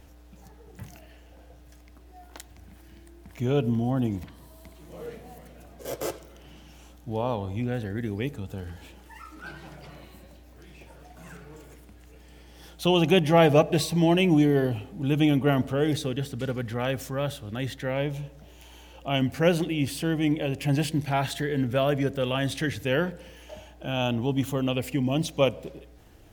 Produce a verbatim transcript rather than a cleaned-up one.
Good morning. Good morning. Wow, you guys are really awake out there. So it was a good drive up this morning. We were living in Grand Prairie, so just a bit of a drive for us, a nice drive. I'm presently serving as a transition pastor in Valley View at the Alliance Church there, and will be for another few months, but